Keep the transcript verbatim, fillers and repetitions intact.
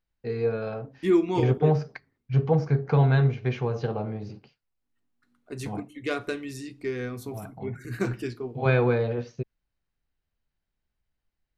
Et, euh, Et au moins, et je ok. pense que, je pense que quand même, je vais choisir la musique. Ah, du coup, Ouais, tu gardes ta musique, euh, on s'en ouais, fout. on- Ok, je comprends. ouais, ouais,